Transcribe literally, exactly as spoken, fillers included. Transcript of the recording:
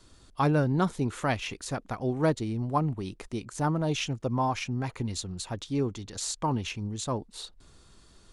I learned nothing fresh except that already in one week the examination of the Martian mechanisms had yielded astonishing results.